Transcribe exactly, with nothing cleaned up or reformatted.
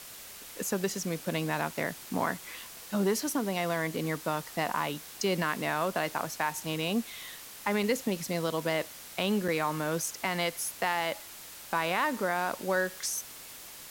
So this is me putting that out there more. Oh, this was something I learned in your book that I did not know, that I thought was fascinating. I mean, this makes me a little bit angry almost. And it's that Viagra works